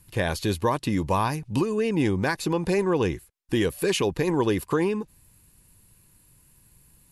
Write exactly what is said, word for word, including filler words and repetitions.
Cast is brought to you by Blue Emu Maximum Pain Relief, the official pain relief cream